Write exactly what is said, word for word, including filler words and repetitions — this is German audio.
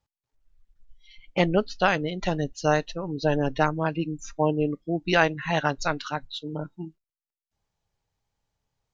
Er nutzte eine Internetseite, um seiner damaligen Freundin Ruby einen Heiratsantrag zu machen.